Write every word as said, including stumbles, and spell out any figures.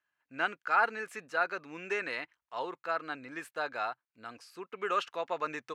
ನನ್ ಕಾರ್ ನಿಲ್ಸಿದ್ ಜಾಗದ್ ಮುಂದೆನೇ ಅವ್ರ್ ಕಾರ್ನ ನಿಲ್ಲಿಸ್ದಾಗ ನಂಗ್ ಸುಟ್ಬಿಡೋಷ್ಟ್ ಕೋಪ ಬಂದಿತ್ತು.